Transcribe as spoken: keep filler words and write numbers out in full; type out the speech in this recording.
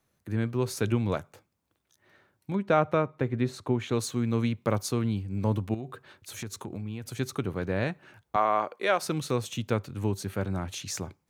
kdy mi bylo sedm let. Můj táta tehdy zkoušel svůj nový pracovní notebook, co všecko umí a co všecko dovede, a já jsem musel sčítat dvouciferná čísla.